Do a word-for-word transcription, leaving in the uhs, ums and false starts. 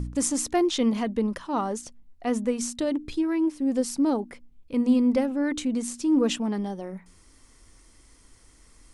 The suspension had been caused as they stood peering through the smoke in the endeavor to distinguish one another.